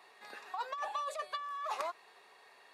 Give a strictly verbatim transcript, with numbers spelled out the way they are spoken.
엄마 아빠 오셨다.